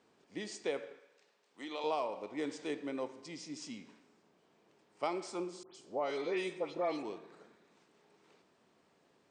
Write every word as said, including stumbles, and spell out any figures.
This step will allow the reinstatement of G C C functions while laying the groundwork